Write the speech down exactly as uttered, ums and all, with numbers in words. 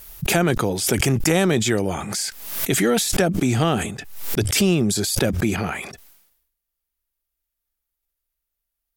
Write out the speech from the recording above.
chemicals that can damage your lungs. If you're a step behind, the team's a step behind.